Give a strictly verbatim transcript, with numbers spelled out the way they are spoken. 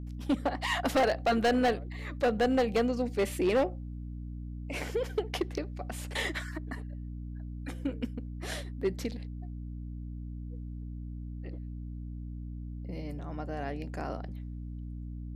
para, para, andar nal, para andar nalgueando a tus vecinos. ¿Qué te pasa? De Chile. Eh, no, matar a alguien cada dos años.